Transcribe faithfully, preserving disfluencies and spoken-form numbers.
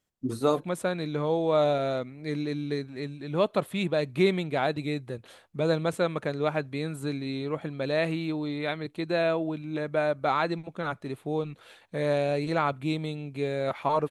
بالظبط. مثلا اللي هو ال- ال- ال- اللي هو الترفيه بقى، الجيمنج عادي جدا. بدل مثلا ما كان الواحد بينزل يروح الملاهي ويعمل كده، وبقى بقى عادي ممكن على التليفون آه، يلعب جيمنج آه، حار